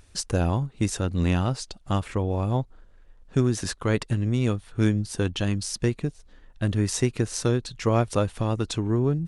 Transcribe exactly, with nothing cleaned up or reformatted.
Style, he suddenly asked, after a while, who is this great enemy of whom Sir James speaketh, and who seeketh so to drive thy father to ruin?